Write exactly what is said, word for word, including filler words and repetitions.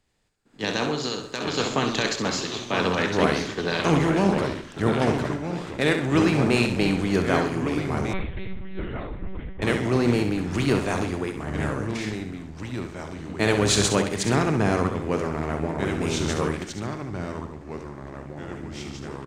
Yeah, that was a that was a fun text message, by the way. Thank right. you for that. Oh, you're welcome. You're welcome. And it really made me reevaluate my life. And it really made me reevaluate my marriage. And it was just like, it's not a matter of whether or not I want to remain married. It's not a matter of whether or not I want to remain married.